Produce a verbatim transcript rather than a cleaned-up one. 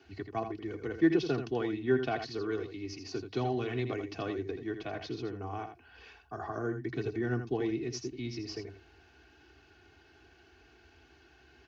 you could probably do it. But if you're just an employee, your taxes are really easy. So don't let anybody tell you that your taxes are not, are hard, because if you're an employee, it's the easiest thing.